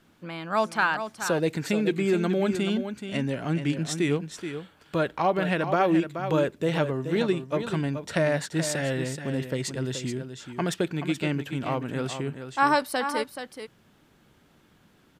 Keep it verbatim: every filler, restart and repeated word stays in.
Man, roll tide. Roll tide. So they continue so they to be the number one team, one team, and they're unbeaten, and they're unbeaten still. still. But Auburn but had a bye week, week, but they have but a they really have a really upcoming, upcoming task this Saturday, Saturday when they face L S U. L S U. I'm expecting a good game between Auburn and L S U. I hope so too. I hope so too.